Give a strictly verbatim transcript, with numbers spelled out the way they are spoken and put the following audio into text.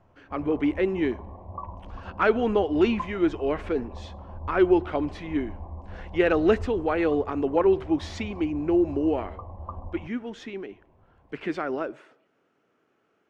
and will be in you. I will not leave you as orphans. I will come to you. Yet a little while, and the world will see me no more. But you will see me, because I live.